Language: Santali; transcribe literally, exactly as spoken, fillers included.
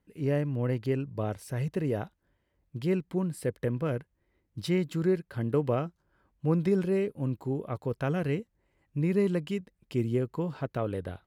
ᱮᱭᱟᱭ ᱢᱚᱲᱮᱜᱮᱞ ᱵᱟᱨ ᱥᱟᱹᱦᱤᱛ ᱨᱮᱭᱟᱜ ᱜᱮᱞ ᱯᱩᱱ ᱥᱮᱯᱴᱮᱢᱵᱚᱨ ᱡᱮᱡᱩᱨᱤᱨ ᱠᱷᱟᱱᱰᱳᱵᱟ ᱢᱩᱱᱫᱤᱞ ᱨᱮ ᱩᱱᱠᱩ ᱟᱠᱚ ᱛᱟᱞᱟᱨᱮ ᱱᱤᱨᱟᱹᱭ ᱞᱟᱹᱜᱤᱫ ᱠᱤᱨᱭᱟᱹ ᱠᱚ ᱦᱟᱛᱟᱣ ᱞᱮᱫᱟ ᱾